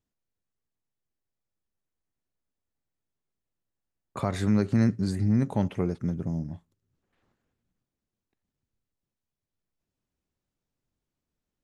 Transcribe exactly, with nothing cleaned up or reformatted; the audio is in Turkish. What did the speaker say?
Karşımdakinin zihnini kontrol etme durumu mu?